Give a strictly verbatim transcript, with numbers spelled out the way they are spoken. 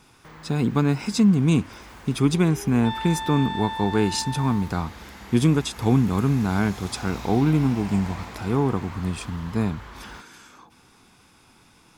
자, 이번에 혜진님이 이 조지 벤슨의 Please Don't Walk Away 신청합니다. 요즘같이 더운 여름날 더 잘 어울리는 곡인 것 같아요 라고 보내주셨는데,